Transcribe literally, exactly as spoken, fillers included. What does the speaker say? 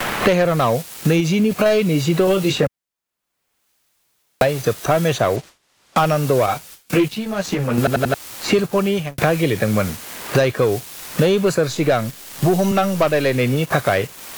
तेहरानाव नैजिनिफ्राय नैजिद' डिसेम्बर जोबथा मेचआव आनन्दआ ब्रैथि मासि मोनना शिरभनि हेंथा गेलेदोंमोन, जायखौ नै बोसोर सिगां बुहुमनां बादायलायनायनि थाखाय